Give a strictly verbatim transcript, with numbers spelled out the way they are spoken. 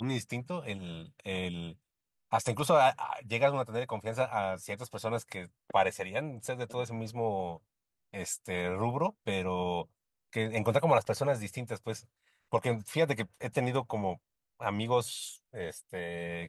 muy distinto. El, el, hasta incluso a- a- llegas a tener confianza a ciertas personas que parecerían ser de todo ese mismo este, rubro, pero que encontrar como las personas distintas, pues, porque fíjate que he tenido como amigos este,